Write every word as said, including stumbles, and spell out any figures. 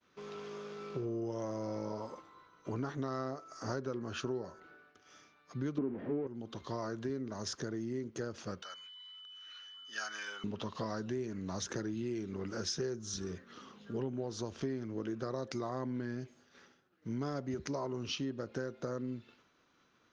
و وإن إحنا هذا المشروع بيضرب حقوق المتقاعدين العسكريين كافةً، يعني المتقاعدين العسكريين والأساتذة والموظفين والإدارات العامة ما بيطلع لهم شي بتاتا